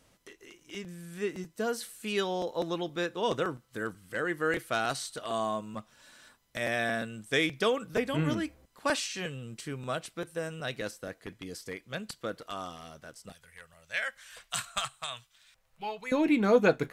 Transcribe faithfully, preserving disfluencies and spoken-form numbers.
it, it does feel a little bit. Oh, they're they're very very fast, um, and they don't they don't mm. really question too much. But then I guess that could be a statement. But uh, that's neither here nor there. um, well, we already know that the